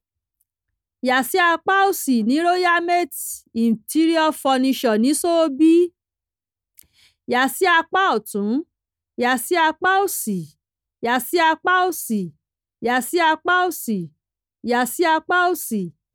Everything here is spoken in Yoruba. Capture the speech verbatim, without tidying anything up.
Yà sí apá òsì ní Royal Mate Interior Furniture ní Sóbí. Yà sí apá ọ̀tún, yà sí apá òsì, yà sí apá òsì, yà sí apá òsì, yà sí apá òsì.